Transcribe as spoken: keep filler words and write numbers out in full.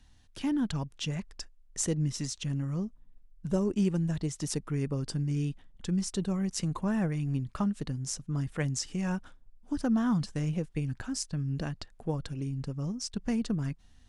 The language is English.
"Cannot object," said Missus General, "though even that is disagreeable to me, to Mister Dorrit's inquiring in confidence of my friends here what amount they have been accustomed at quarterly intervals to pay to my